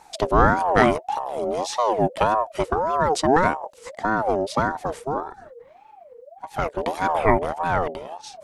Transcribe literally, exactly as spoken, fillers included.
Divine Pain is here, God, with words and mouth, call himself a fool. A faculty unheard of nowadays.